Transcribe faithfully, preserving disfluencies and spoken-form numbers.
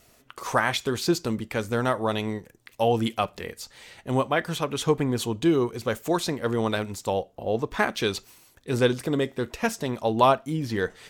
crash their system because they're not running all the updates. And what Microsoft is hoping this will do is by forcing everyone to install all the patches, is that it's going to make their testing a lot easier,